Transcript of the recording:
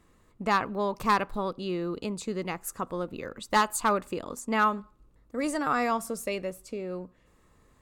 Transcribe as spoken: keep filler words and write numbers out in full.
that will catapult you into the next couple of years. That's how it feels. Now, the reason I also say this too